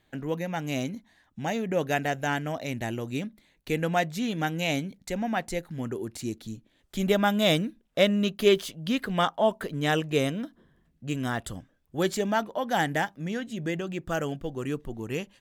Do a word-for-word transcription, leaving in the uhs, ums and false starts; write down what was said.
chandruoge mang'eny mayudo oganda dhano e ndalogi, kendo ma ji mang'eny temo matek mondo otieki. Kinde mang'eny en nikech gik ma ok nyal geng' gi ng'ato. Weche mag oganda miyo ji bedo gi paro mopogore opogore